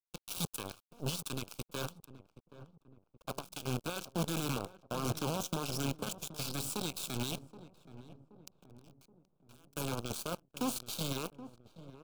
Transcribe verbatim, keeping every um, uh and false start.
Oui, tenez critères. À partir d'une page ou d'éléments. En l'occurrence, moi je vais, je vais sélectionner d'ailleurs de ça tout ce qui est